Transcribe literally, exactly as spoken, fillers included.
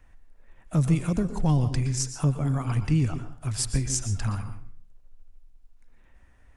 of the other qualities of our idea of space and time.